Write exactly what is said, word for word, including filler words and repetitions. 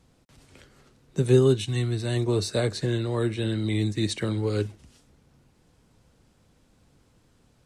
The village name is Anglo-Saxon in origin and means "eastern wood".